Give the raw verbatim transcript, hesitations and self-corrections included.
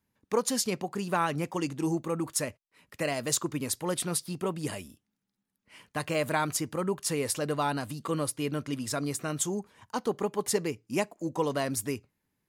Procesně pokrývá několik druhů produkce, které ve skupině společností probíhají. Také v rámci produkce je sledována výkonnost jednotlivých zaměstnanců, a to pro potřeby jak úkolové mzdy,